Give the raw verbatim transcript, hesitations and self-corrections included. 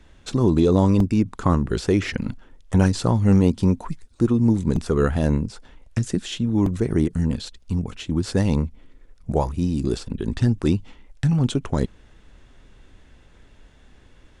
slowly along in deep conversation, and I saw her making quick little movements of her hands, as if she were very earnest in what she was saying, while he listened intently, and once or twice